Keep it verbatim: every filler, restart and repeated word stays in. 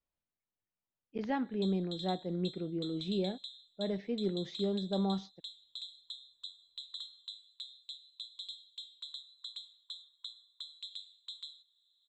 És àmpliament usat en microbiologia per a fer dilucions de mostres.